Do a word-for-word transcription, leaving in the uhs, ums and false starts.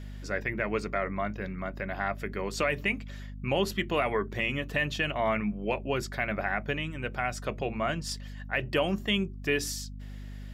I think that was about a month and month and a half ago. So I think most people that were paying attention on what was kind of happening in the past couple months, I don't think this